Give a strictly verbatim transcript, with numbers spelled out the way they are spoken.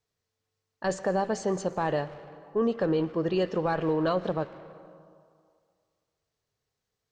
Es quedava sense pare, únicament podria trobar-lo una altra vegada.